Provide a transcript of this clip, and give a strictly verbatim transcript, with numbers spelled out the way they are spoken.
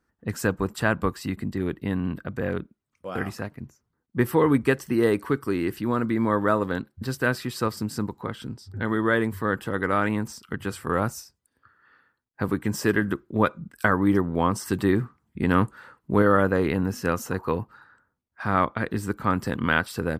except with Chatbooks, you can do it in about wow. thirty seconds. Before we get to the A, quickly, if you want to be more relevant, just ask yourself some simple questions. Are we writing for our target audience or just for us? Have we considered what our reader wants to do? You know, where are they in the sales cycle? How is the content matched to that